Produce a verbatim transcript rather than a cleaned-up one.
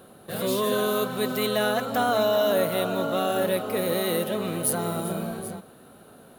खूब दिलाता है मुबारक रमज़ान।